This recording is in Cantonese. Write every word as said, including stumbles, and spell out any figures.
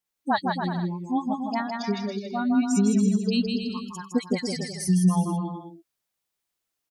萬年科學家處理關於使用機器學習的日常事務。